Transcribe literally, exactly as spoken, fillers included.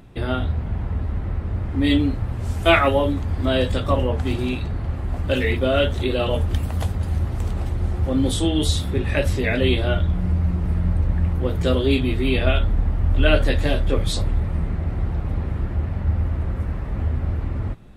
من أعظم ما يتقرب به العباد إلى ربه، والنصوص في الحث عليها والترغيب فيها لا تكاد تحصى.